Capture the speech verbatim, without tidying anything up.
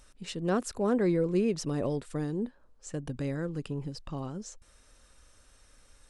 "You should not squander your leaves, my old friend," said the bear, licking his paws.